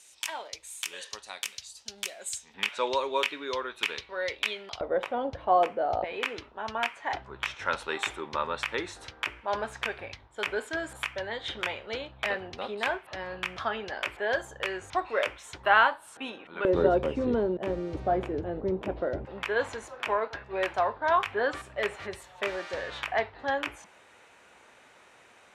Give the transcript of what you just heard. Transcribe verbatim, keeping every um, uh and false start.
Alex. Today's protagonist. Yes. Mm-hmm. So what what did we order today? We're in a restaurant called the Beili Mama Cai, which translates to Mama's Taste. Mama's Cooking. So this is spinach mainly, and nuts. Peanuts and pine nuts. This is pork ribs. That's beef with uh, cumin and spices and green pepper. This is pork with sauerkraut. This is his favorite dish. Eggplants.